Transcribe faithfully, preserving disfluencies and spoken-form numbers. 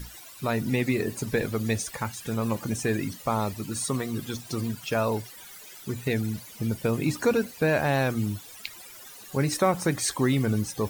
like maybe it's a bit of a miscast, and I'm not going to say that he's bad, but there's something that just doesn't gel with him in the film. He's good at the um, when he starts like screaming and stuff.